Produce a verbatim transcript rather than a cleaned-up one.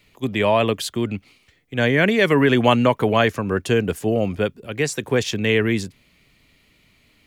good, the eye looks good. And, you know, you're only ever really one knock away from return to form. But I guess the question there is,